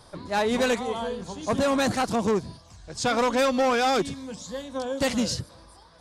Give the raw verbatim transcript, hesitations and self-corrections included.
Ja, hier wil ik. Op dit moment gaat het gewoon goed. Het zag er ook heel mooi uit. Technisch.